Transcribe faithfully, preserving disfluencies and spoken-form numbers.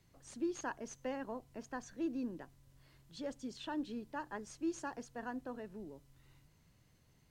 Svisa espero estas ridinda. Ĝi estis ŝanĝita al Svisa Esperanto-Revuo.